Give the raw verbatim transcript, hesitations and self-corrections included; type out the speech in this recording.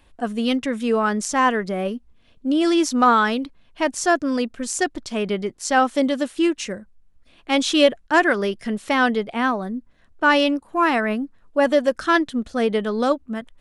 of the interview on Saturday, Neely's mind had suddenly precipitated itself into the future, and she had utterly confounded Alan by inquiring whether the contemplated elopement